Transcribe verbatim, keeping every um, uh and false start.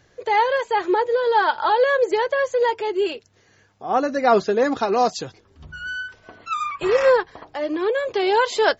تورس احمد لالا آلم زیاد حوصله کدی. آله دیگه حوصله‌ام خلاص شد. اینا نانم تیار شد.